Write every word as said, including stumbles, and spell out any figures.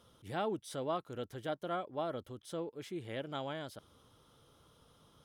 ह्या उत्सवाक रथ जात्रा वा रथोत्सव अशीं हेर नांवांय आसात.